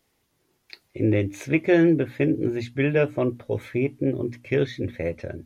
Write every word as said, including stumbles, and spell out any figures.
In den Zwickeln befinden sich Bilder von Propheten und Kirchenvätern.